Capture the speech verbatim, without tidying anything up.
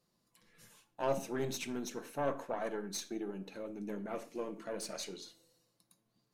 All three instruments were far quieter and sweeter in tone than their mouth-blown predecessors.